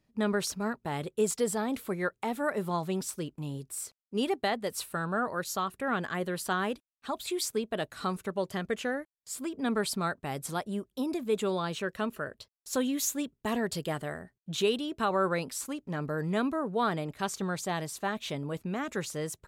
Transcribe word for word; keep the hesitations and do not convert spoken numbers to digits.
Number Smart Bed is designed for your ever-evolving sleep needs. Need a bed that's firmer or softer on either side? Helps you sleep at a comfortable temperature? Sleep Number Smart Beds let you individualize your comfort, so you sleep better together. J D Power ranks Sleep Number number one in customer satisfaction with mattresses